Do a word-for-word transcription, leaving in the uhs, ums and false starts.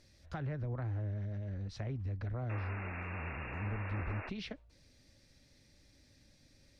قال هذا وراه سعيد قراج ونور الدين بنتيشة.